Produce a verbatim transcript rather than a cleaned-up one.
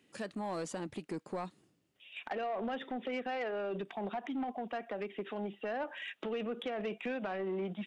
Concrètement, ça implique quoi ? Alors moi je conseillerais euh, de prendre rapidement contact avec ces fournisseurs pour évoquer avec eux bah, les